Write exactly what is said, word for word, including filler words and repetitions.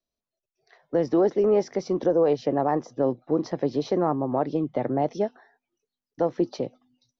Les dues línies que s'introdueixen abans del punt s'afegeixen a la memòria intermèdia del fitxer.